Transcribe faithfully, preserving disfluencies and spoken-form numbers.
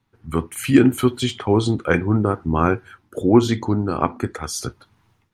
Wird vierundvierzigtausendeinhundert Mal pro Sekunde abgetastet.